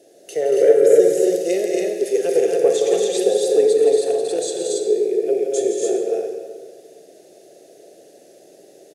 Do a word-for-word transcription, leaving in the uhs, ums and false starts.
care of everything here. If you have any questions, then please contact us.